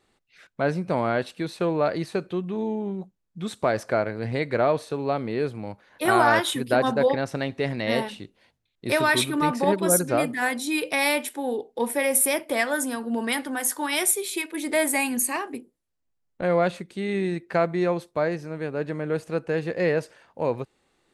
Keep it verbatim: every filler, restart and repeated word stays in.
Mas então, eu acho que o celular, isso é tudo dos pais, cara. Regrar o celular mesmo, Eu a acho que uma atividade da boa, criança na é, internet, eu isso acho que tudo tem uma que ser boa regularizado. possibilidade é, tipo, oferecer telas em algum momento, mas com esses tipos de desenho, sabe? É, eu acho que cabe aos pais, na verdade, a melhor estratégia é essa. Ó,